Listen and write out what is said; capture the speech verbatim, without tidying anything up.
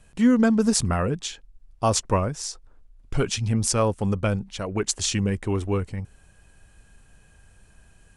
"Do you remember this marriage?" asked Bryce, perching himself on the bench at which the shoemaker was working.